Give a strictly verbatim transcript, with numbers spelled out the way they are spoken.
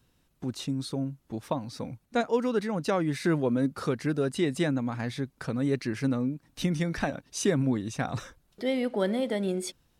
不轻松不放松。但欧洲的这种教育是我们可值得借鉴的吗？还是可能也只是能听听看羡慕一下了？对于国内的年轻